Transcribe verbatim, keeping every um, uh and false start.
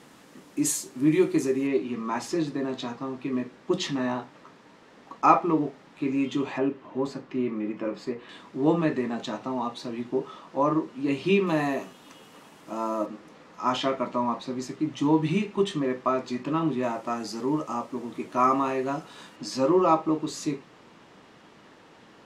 इस वीडियो के ज़रिए ये मैसेज देना चाहता हूँ कि मैं कुछ नया आप लोगों के लिए जो हेल्प हो सकती है मेरी तरफ से वो मैं देना चाहता हूँ आप सभी को। और यही मैं आ, आशा करता हूँ आप सभी से कि जो भी कुछ मेरे पास जितना मुझे आता है ज़रूर आप लोगों के काम आएगा, ज़रूर आप लोग उससे